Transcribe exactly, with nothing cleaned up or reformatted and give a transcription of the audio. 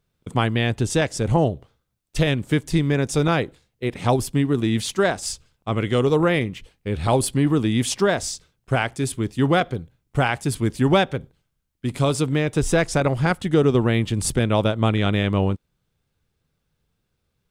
with my Mantis X at home, ten, fifteen minutes a night. It helps me relieve stress. I'm going to go to the range. It helps me relieve stress. Practice with your weapon. Practice with your weapon. Because of Mantis X, I don't have to go to the range and spend all that money on ammo.